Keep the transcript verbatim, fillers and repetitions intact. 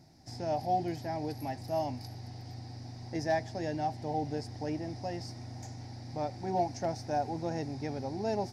Uh, holders down with my thumb is actually enough to hold this plate in place, but we won't trust that. We'll go ahead and give it a little